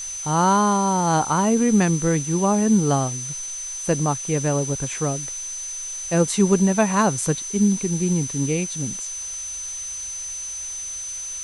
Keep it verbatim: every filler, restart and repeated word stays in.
"Ah, I remember you are in love," said Machiavelli with a shrug. "Else you would never have such inconvenient engagements."